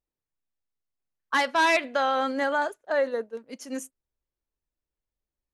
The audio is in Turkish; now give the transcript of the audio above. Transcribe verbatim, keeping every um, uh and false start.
Ay pardon, yalan söyledim. Üçün